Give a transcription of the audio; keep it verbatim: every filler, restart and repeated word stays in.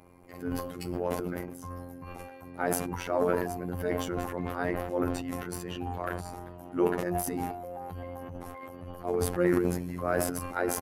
to the water mains. Ice-Move shower is manufactured from high-quality precision parts. Look and see. Our spray rinsing devices, Ice